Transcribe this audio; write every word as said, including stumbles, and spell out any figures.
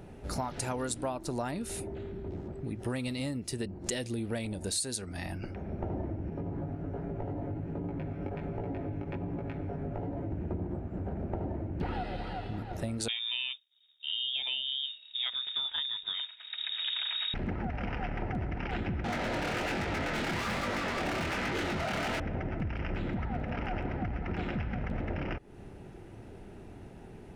Clock tower is brought to life. We bring an end to the deadly reign of the Scissor Man. Things are